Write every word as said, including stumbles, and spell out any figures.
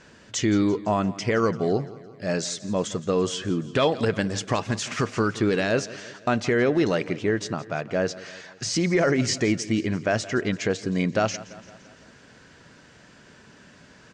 to Ontarable, as most of those who don't live in this province refer to it as. Ontario, we like it here. It's not bad, guys. C B R E states the investor interest in the industrial